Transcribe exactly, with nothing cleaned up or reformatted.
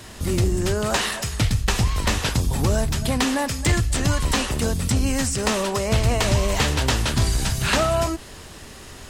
You. What can I do to take your tears away?